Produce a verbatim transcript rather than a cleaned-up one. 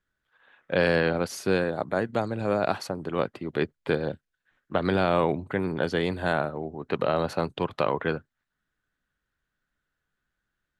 آه بس آه، بقيت بعملها بقى احسن دلوقتي، وبقيت آه بعملها وممكن ازينها وتبقى مثلا تورته او كده.